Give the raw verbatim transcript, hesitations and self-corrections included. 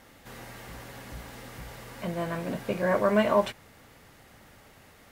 And then I'm going to figure out where my alter